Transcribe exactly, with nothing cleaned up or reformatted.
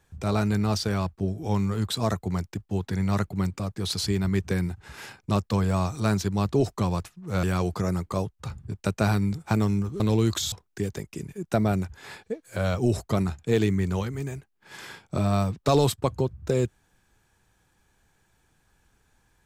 Tällainen aseapu on yksi argumentti Putinin argumentaatiossa siinä, miten NATO ja länsimaat uhkaavat ja Ukrainan kautta. Tätähän hän on, on ollut yksi tietenkin tämän uhkan eliminoiminen. Talouspakotteet